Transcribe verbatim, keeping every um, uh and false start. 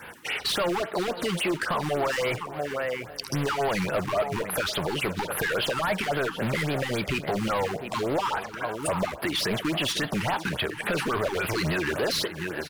So what what did you come away, away knowing about book festivals or book fairs? And I gather many, many people know a lot about these things. We just didn't happen to because we're relatively new to this.